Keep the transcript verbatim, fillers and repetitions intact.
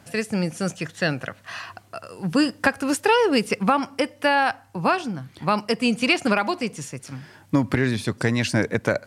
средств медицинских центров. Вы как-то выстраиваете? Вам это важно? Вам это интересно? Вы работаете с этим? Ну, прежде всего, конечно, это